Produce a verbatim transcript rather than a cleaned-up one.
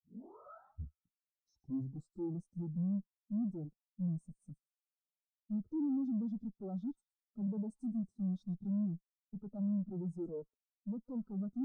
Сквозь густые листву дней, недель, месяцев. Никто не может даже предположить, когда достигнет финишной прямой, и потому импровизирует. Вот только в отличие